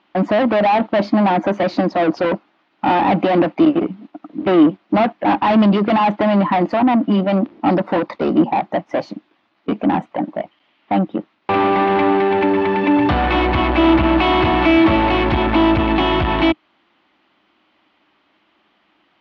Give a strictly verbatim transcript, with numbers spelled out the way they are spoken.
answer. There are question and answer sessions also uh, at the end of the day. Not, uh, I mean, you can ask them in hands-on, and even on the fourth day we have that session. You can ask them there. Thank you.